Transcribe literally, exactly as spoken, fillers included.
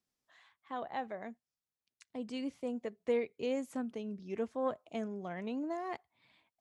However, I do think that there is something beautiful in learning that